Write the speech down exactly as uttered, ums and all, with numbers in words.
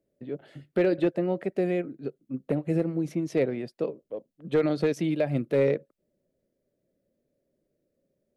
Yo, pero yo tengo que tener, tengo que ser muy sincero y esto, yo no sé si la gente